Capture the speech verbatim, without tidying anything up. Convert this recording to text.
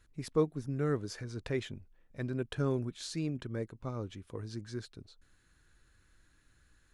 He spoke with nervous hesitation and in a tone which seemed to make apology for his existence.